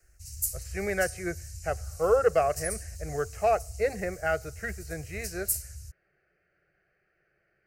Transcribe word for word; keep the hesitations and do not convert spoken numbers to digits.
Assuming that you have heard about him and were taught in him as the truth is in Jesus,